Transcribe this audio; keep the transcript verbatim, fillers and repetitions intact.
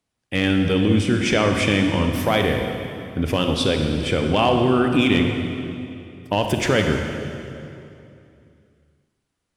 and the loser, Shower of Shame, on Friday in the final segment of the show. While we're eating off the Traeger,